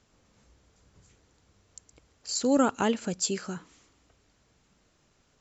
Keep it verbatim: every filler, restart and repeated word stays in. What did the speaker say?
сура аль фатиха